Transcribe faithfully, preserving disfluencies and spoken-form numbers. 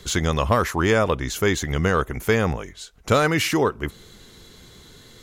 focusing on the harsh realities facing American families. Time is short before